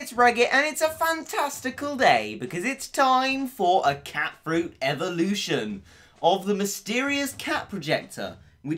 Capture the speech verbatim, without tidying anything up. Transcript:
It's Reggie, and it's a fantastical day because it's time for a cat fruit evolution of the mysterious cat projector, which